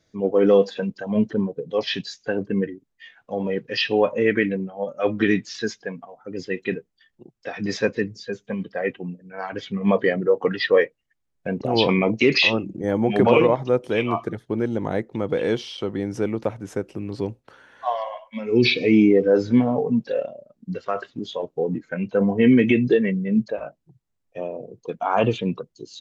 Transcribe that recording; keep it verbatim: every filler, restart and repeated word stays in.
الموبايلات، فانت ممكن ما تقدرش تستخدم ال... او ما يبقاش هو قابل ان هو ابجريد سيستم او حاجه زي كده، تحديثات السيستم بتاعتهم، لان انا عارف ان هم بيعملوها كل شويه. فانت عشان هو ما تجيبش اه يعني ممكن مرة موبايل واحدة تلاقي ان التليفون اللي معاك ما بقاش بينزل له تحديثات للنظام. آه، ملوش اي لازمه، وانت دفعت فلوس على الفاضي. فانت مهم جدا ان انت آه، تبقى عارف انت